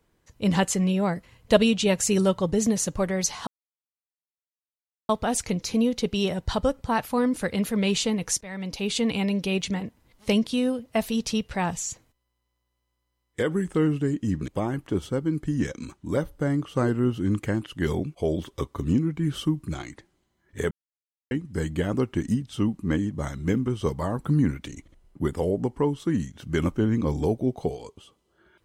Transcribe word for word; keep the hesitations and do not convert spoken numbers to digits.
In Hudson, New York, W G X C local business supporters help us continue to be a public platform for information, experimentation, and engagement. Thank you, F E T Press. Every Thursday evening, five to seven p.m., Left Bank Ciders in Catskill holds a community soup night. Every day, they gather to eat soup made by members of our community, with all the proceeds benefiting a local cause.